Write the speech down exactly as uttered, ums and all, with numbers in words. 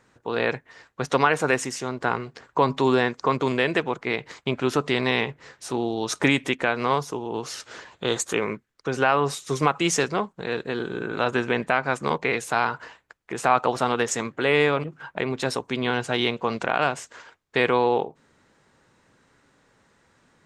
poder pues tomar esa decisión tan contuden- contundente porque incluso tiene sus críticas, ¿no? Sus este pues lados, sus matices, ¿no? El- el- las desventajas, ¿no? Que está que estaba causando desempleo, ¿no? Hay muchas opiniones ahí encontradas, pero